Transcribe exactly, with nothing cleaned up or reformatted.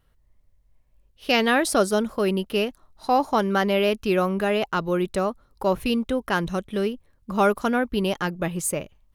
সেনাৰ ছজন সৈনিকে সসন্মানেৰে তিৰংগাৰে আৱৰিত কফিনটো কান্ধত লৈ ঘৰখনৰ পিনে আগবাঢ়িছে